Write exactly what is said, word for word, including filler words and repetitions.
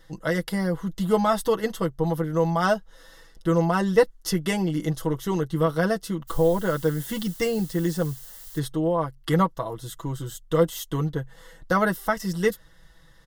Og jeg kan, de gjorde meget stort indtryk på mig, for det var meget, det var nogle meget let tilgængelige introduktioner. De var relativt korte, og da vi fik ideen til ligesom det store genopdragelseskursus, Deutsch Stunde, der var det faktisk lidt